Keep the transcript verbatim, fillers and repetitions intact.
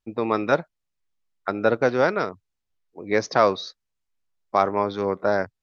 तुम अंदर, अंदर का जो है ना गेस्ट हाउस, फार्म हाउस जो होता है,